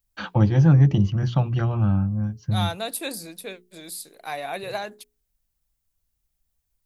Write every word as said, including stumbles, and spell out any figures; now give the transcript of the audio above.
我觉得这种就典型的双标了，那真的。啊，那确实确实是，哎呀，而且他